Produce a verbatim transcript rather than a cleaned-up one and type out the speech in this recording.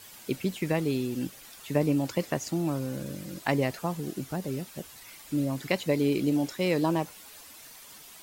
et puis tu vas les tu vas les montrer de façon, heu, aléatoire ou ou pas d'ailleurs peut-être, mais en tout cas tu vas les les montrer, heu, l'un ap